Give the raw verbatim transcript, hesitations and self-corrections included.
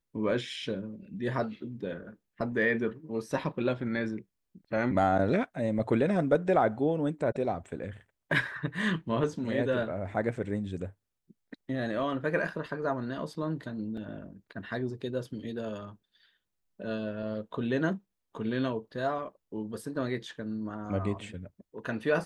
مبقاش دي حد حد قادر والساحة كلها في النازل، فاهم؟ ما لا يعني ما كلنا هنبدل على الجون وانت هتلعب في الاخر. ما هو اسمه ايه هي ده؟ هتبقى حاجة في الرينج ده. يعني اه انا فاكر اخر حجز عملناه اصلا كان كان حجز كده اسمه ايه ده، آه كلنا كلنا وبتاع، وبس انت ما جيتش، كان ما مع، جيتش لا. وكان في واحد